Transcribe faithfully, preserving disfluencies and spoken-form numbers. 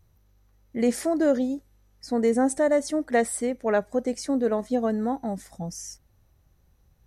Les fonderies sont des installations classées pour la protection de l'environnement en France.